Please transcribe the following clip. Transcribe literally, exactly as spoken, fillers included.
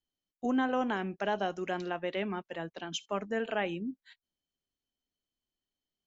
Una lona emprada durant la verema per al transport del raïm.